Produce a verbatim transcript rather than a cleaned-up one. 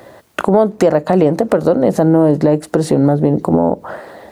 como tierra caliente, perdón, esa no es la expresión, más bien como